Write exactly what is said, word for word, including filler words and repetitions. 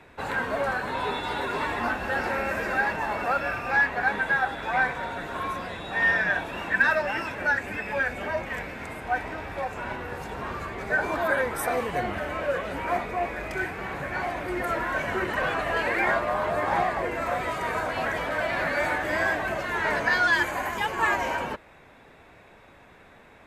And I don't use black people as smoking like you folks. That's what very excited in me.